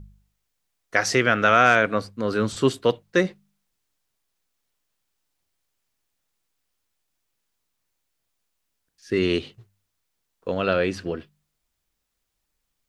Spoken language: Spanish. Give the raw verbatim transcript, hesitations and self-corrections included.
Casi me andaba, nos, nos dio un sustote. Sí, como la béisbol.